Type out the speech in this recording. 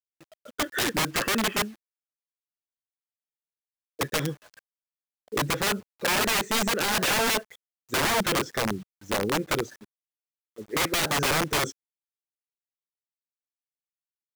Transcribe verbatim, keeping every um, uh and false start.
انت فاهم كده؟ انت انت فاهم كل سيزون قاعد يقول لك ذا وينتر از كامينج ذا وينتر از كامينج. طب ايه بعد ذا وينتر از